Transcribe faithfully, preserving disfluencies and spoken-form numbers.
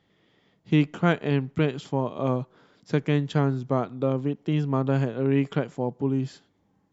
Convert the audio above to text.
he cried and pleaded for a second chance but the victim's mother had already called for police